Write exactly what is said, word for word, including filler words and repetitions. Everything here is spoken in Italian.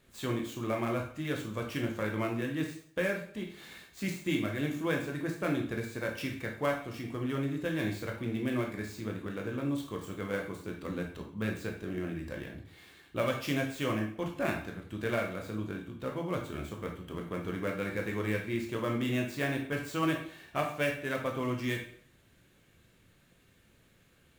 sulla malattia, sul vaccino e fare domande agli esperti. Si stima che l'influenza di quest'anno interesserà circa quattro cinque milioni di italiani, sarà quindi meno aggressiva di quella dell'anno scorso che aveva costretto a letto ben sette milioni di italiani. La vaccinazione è importante per tutelare la salute di tutta la popolazione, soprattutto per quanto riguarda le categorie a rischio, bambini, anziani e persone affette da patologie